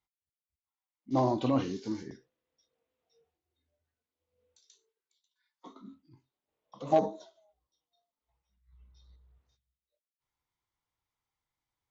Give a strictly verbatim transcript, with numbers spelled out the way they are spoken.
Não, não, tô no Rio, tô no Rio. Vol-